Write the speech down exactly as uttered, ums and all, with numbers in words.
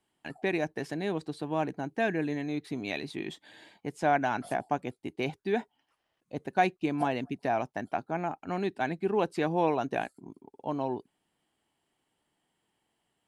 että periaatteessa neuvostossa vaaditaan täydellinen yksimielisyys, että saadaan tämä paketti tehtyä, että kaikkien maiden pitää olla tämän takana. No nyt ainakin Ruotsi ja Hollanti on ollut